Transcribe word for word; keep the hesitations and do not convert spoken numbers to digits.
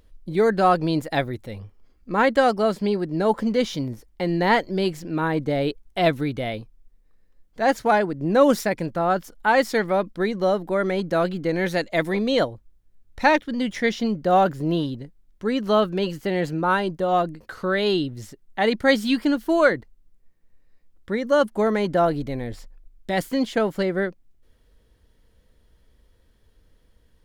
Your dog means everything. My dog loves me with no conditions, and that makes my day every day. That's why, with no second thoughts, I serve up Breedlove gourmet doggy dinners at every meal. Packed with nutrition dogs need, Breedlove makes dinners my dog craves at a price you can afford. Breedlove gourmet doggy dinners, best in show flavor,